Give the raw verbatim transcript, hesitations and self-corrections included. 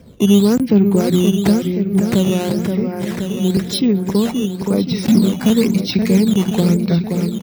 urubanza rwa leta Mutabazi mu rukiko rwa gisirikare i Kigali mu Rwanda.